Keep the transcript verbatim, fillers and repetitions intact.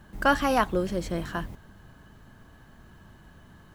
ก็แค่อยากรู้เฉยๆค่ะ